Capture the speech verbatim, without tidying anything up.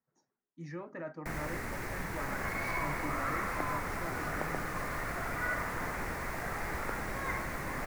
I jo te la tornaré contemplant, quan tornarem a marxar.